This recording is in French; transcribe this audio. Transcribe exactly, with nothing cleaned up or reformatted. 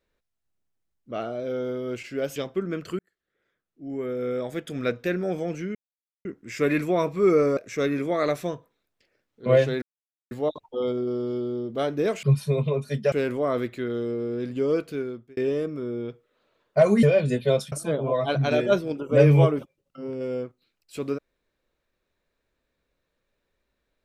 Bah, euh, je suis assez un peu le même truc où euh, en fait on me l'a tellement vendu. Je suis allé le voir un peu, euh, je suis allé le voir à la fin. Euh, je suis Ouais. allé le voir. euh, bah, d'ailleurs, je Dans son très suis allé le voir avec euh, Elliot, euh, P M. euh, Ah oui, c'est vrai, vous avez fait un truc ensemble Ouais, pour en- voir un à, film à la de base, on devait aller voir d'amour. le film euh, sur Donald.